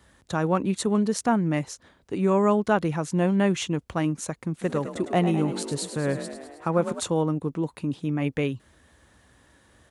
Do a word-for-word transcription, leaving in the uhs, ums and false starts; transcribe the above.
But I want you to understand, miss, that your old daddy has no notion of playing second fiddle to any youngster's first, however tall and good-looking he may be.